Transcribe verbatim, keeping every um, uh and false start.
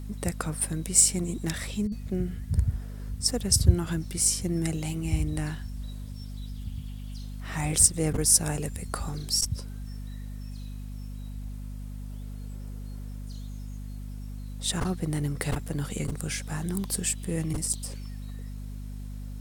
der Kopf ein bisschen nach hinten, so dass du noch ein bisschen mehr Länge in der Halswirbelsäule bekommst. Schau, ob in deinem Körper noch irgendwo Spannung zu spüren ist.